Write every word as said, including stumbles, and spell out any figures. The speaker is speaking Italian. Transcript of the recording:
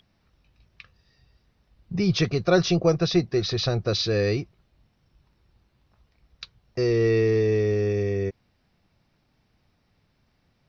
dice che tra il cinquantasette e il sessantasei eh,